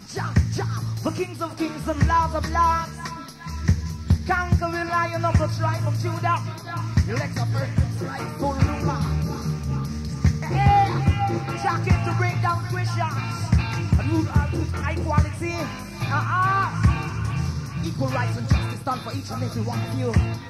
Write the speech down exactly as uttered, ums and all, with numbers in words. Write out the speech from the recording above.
Jah, Jah, the kings of kings and lords of lords, conquering lion of the tribe of Judah, elect a perfect rightful ruler. Hey, Jah came to break down questions and rule all with high quality. Uh-uh. Equal rights and justice done for each and every one of you.